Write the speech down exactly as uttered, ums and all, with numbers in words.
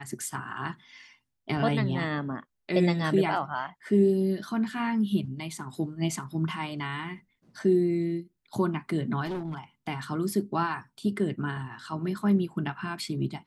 ศึกษาอะโคไรตรนางเงี้ยงามอ่ะเออเป็นนางงามคืออยากหรือเปล่าคะคือค่อนข้างเห็นในสังคมในสังคมไทยนะคือคนอะเกิดน้อยลงแหละแต่เขารู้สึกว่าที่เกิดมาเขาไม่ค่อยมีคุณภาพชีวิตอะ